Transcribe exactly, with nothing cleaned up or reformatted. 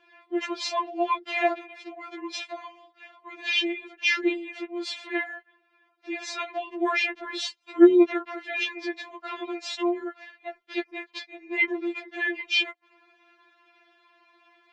which was some log cabin for where there was found, where the shade of a tree if it was fair. The assembled worshippers threw their provisions into a common store and picnicked in neighborly companionship.